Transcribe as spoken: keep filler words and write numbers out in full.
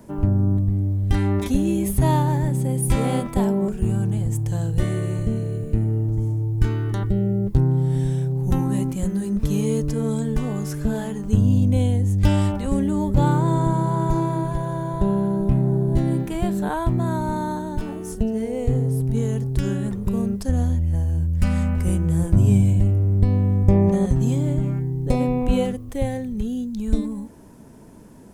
Quizás se sienta aburrión esta vez, jugueteando inquieto en los jardines de un lugar que jamás despierto encontrará, que nadie, nadie despierte al niño.